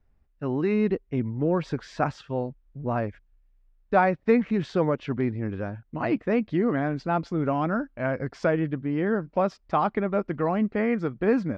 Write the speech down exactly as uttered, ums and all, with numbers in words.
to lead a more successful life. Di, thank you so much for being here today. Mike, thank you, man. It's an absolute honor. Uh, excited to be here. Plus, talking about the growing pains of business.